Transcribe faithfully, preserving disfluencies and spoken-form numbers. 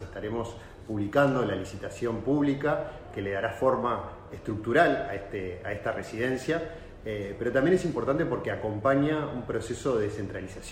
Estaremos publicando la licitación pública que le dará forma estructural a, este, a esta residencia, eh, pero también es importante porque acompaña un proceso de descentralización.